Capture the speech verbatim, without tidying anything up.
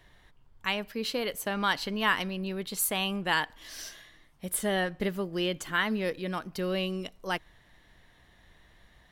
I appreciate it so much. And yeah, I mean, you were just saying that it's a bit of a weird time. You're you're not doing like